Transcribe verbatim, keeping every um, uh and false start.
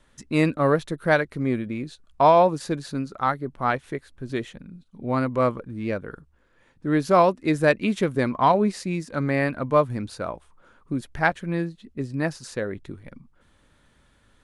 In aristocratic communities, all the citizens occupy fixed positions, one above the other. The result is that each of them always sees a man above himself, whose patronage is necessary to him.